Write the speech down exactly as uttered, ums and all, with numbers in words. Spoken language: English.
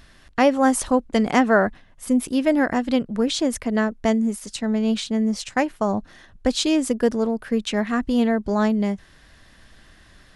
I have less hope than ever, since even her evident wishes could not bend his determination in this trifle, but she is a good little creature, happy in her blindness.